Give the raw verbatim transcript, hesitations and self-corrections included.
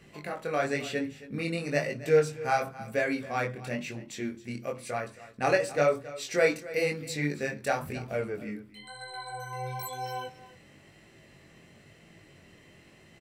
capitalization, meaning that it does have very high potential to the upside. Now let's go straight into the Daffy overview.